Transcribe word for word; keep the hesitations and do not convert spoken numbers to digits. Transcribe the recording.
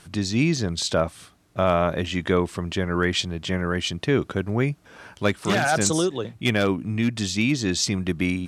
disease and stuff uh, as you go from generation to generation too, couldn't we? Like, for yeah, instance, absolutely. you know, new diseases seem to be